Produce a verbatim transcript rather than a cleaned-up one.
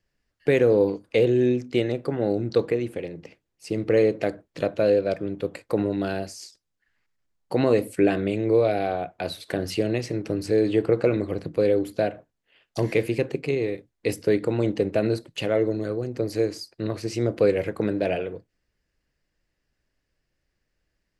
pero él tiene como un toque diferente. Siempre ta- trata de darle un toque como más, como de flamenco a, a sus canciones, entonces yo creo que a lo mejor te podría gustar. Aunque fíjate que estoy como intentando escuchar algo nuevo, entonces no sé si me podrías recomendar algo.